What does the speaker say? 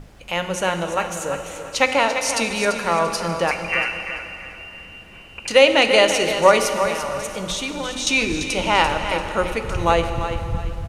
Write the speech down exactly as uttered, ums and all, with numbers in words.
Amazon Alexa, check out studio carlton dot com. Today my guest is Royce Morales, and she wants you to have a perfect life.